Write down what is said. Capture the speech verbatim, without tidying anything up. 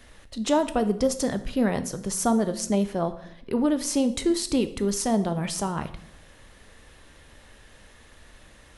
To judge by the distant appearance of the summit of Snaefell, it would have seemed too steep to ascend on our side.